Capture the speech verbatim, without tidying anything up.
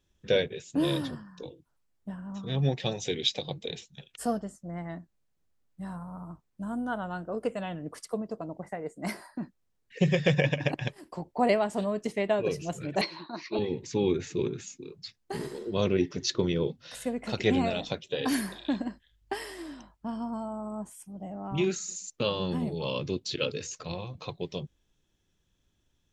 みたいですね、ちょっと。いやそれはもうキャンセルしたかったですね。そうですね。いやー、なんならなんか受けてないのに口コミとか残したいですね。こ、これはそのうちフェードアウトしますみたいな。そう、そうです、そうです。ちょっと悪い口コミを書けるなら書きたいですね。ああ、それは。リュウさんはどちらですか、過去と。